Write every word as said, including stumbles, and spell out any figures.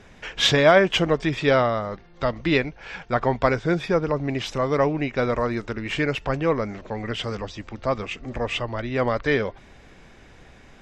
Se ha hecho noticia también la comparecencia de la administradora única de Radio Televisión Española en el Congreso de los Diputados, Rosa María Mateo,